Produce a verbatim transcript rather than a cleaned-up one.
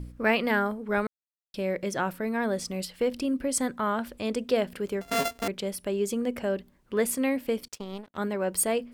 Right now, Romer Care is offering our listeners fifteen percent off and a gift with your purchase by using the code listener fifteen on their website,